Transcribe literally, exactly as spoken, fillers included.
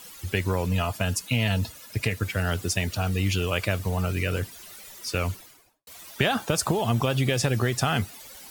a big role in the offense and the kick returner at the same time. They usually like having one or the other. So, yeah, that's cool. I'm glad you guys had a great time.